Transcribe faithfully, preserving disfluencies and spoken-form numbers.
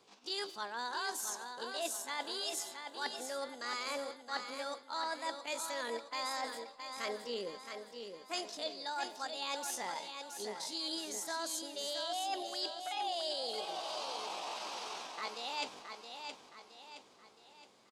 Do for us in this service what no man, what no other person on earth can do. Thank you, Lord, for the answer. In Jesus' name we pray. And